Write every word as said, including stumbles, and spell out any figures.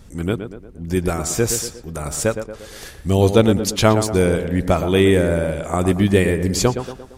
minutes, des dans six ou dans sept. Mais on se donne une petite chance de lui parler euh, en début d'émission.